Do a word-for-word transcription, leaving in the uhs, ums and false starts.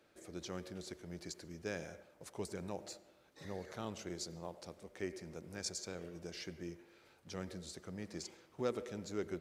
For the joint industry communities to be there, of course they're not in all countries and not advocating that necessarily there should be joint industry committees. Whoever can do a good